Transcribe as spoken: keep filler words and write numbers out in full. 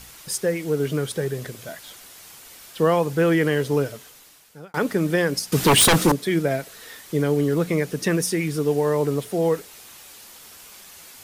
a state where there's no state income tax. It's where all the billionaires live. I'm convinced that there's something to that. You know, when you're looking at the Tennessees of the world and the Florida,